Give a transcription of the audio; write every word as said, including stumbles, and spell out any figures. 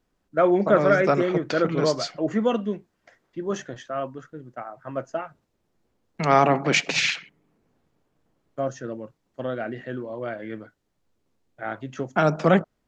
لا وممكن اتفرج خلاص، عليه ده تاني نحطه في وتالت ورابع. الليست. وفي برضه في بوشكاش، تعرف بوشكاش بتاع محمد سعد؟ أعرف بوشكش. طرش ده برضه اتفرج عليه، حلو قوي هيعجبك، اكيد شفته. أنا اتفرجت